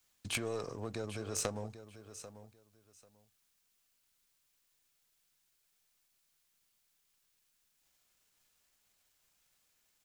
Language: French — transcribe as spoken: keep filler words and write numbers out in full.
Tu as regardé récemment.